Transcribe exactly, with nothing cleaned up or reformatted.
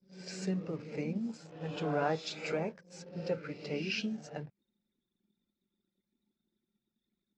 simple things and to write tracts, interpretations and